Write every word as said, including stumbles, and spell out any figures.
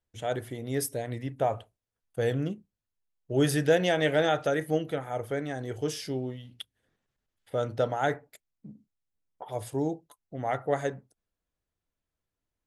مش عارف ايه انيستا يعني دي بتاعته، فاهمني؟ وزيدان يعني غني عن التعريف، ممكن حرفيا يعني يخش وي... فانت معاك حفروك ومعاك واحد